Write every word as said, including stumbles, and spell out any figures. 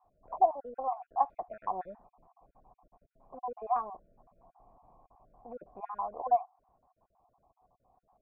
พวกนี้เนี่ยราชการมันยังหยุดยาวด้วย